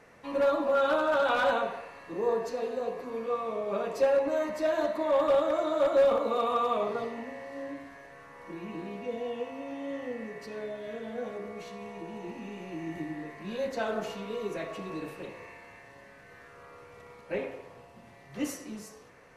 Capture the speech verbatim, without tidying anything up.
Charushile is actually the refrain. Right? This is